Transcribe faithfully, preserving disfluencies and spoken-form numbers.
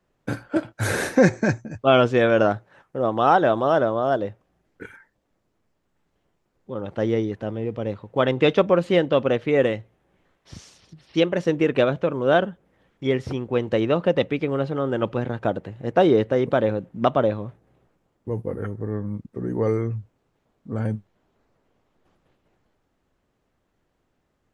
Bueno, sí, es verdad. Bueno, vamos a darle, vamos a darle, vamos a darle. Bueno, está ahí, ahí, está medio parejo. cuarenta y ocho por ciento prefiere s- siempre sentir que va a estornudar y el cincuenta y dos por ciento que te pique en una zona donde no puedes rascarte. Está ahí, está ahí parejo, va parejo. Lo parejo, pero, pero igual la gente